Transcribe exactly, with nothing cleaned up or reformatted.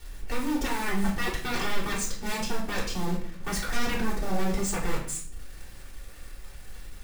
Every dawn, a bit in August nineteen fourteen, was crowded with momentous events.